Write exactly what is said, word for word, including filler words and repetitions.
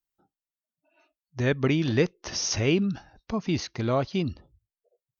Det blir lett seim på fiskelakinn.